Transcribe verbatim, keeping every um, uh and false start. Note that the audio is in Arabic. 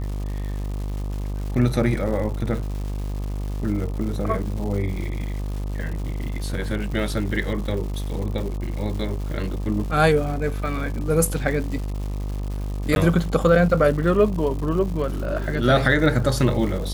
كل طريقة بقى وكده، كل كل طريقة إن هو ي... يعني يس- يسرش بيها مثلا بري اوردر وبوست اوردر واوردر والكلام ده كله. ايوه عارف، انا درست الحاجات دي. هي دي اللي اه كنت بتاخدها يعني تبع البرولوج وبرولوج ولا حاجة لا، تانية؟ الحاجات دي انا خدتها في سنة أولى بس.